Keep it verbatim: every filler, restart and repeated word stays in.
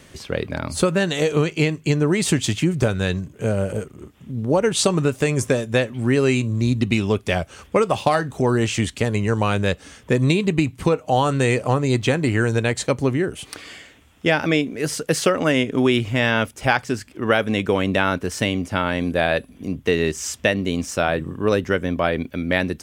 right now. So then in in the research that you've done then, uh, what are some of the things that, that really need to be looked at? What are the hardcore issues, Ken, in your mind that, that need to be put on the on the agenda here in the next couple of years? Yeah, I mean, it's, it's certainly we have taxes revenue going down at the same time that the spending side, really driven by mandatory